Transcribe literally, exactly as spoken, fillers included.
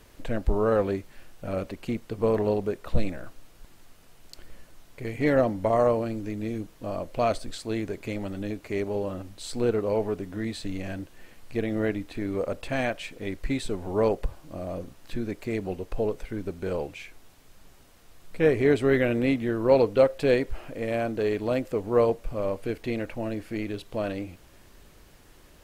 temporarily uh, to keep the boat a little bit cleaner. Okay, here I'm borrowing the new uh, plastic sleeve that came on the new cable and slid it over the greasy end, getting ready to attach a piece of rope uh, to the cable to pull it through the bilge. Okay, here's where you're going to need your roll of duct tape and a length of rope. uh, fifteen or twenty feet is plenty.